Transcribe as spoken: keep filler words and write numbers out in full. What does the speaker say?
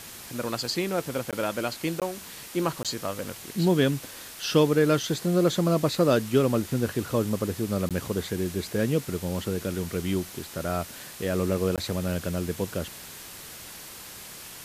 Tener un asesino, etcétera, etcétera, The Last Kingdom y más cositas de Netflix. Muy bien. Sobre los estrenos de la semana pasada, yo La Maldición de Hill House me ha parecido una de las mejores series de este año, pero como vamos a dedicarle un review que estará eh, a lo largo de la semana en el canal de podcast,